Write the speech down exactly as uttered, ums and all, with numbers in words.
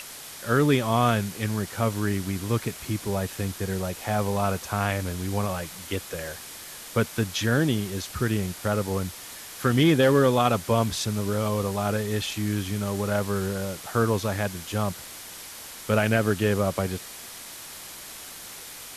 early on in recovery, we look at people, I think, that are like have a lot of time and we want to like get there. But the journey is pretty incredible. And for me, there were a lot of bumps in the road, a lot of issues, you know, whatever, uh, hurdles I had to jump. But I never gave up. I just